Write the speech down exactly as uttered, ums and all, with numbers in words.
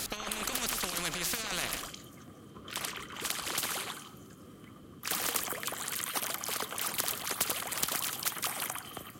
เออมันก็มาสวยเหมือนผีเสื้อแหละ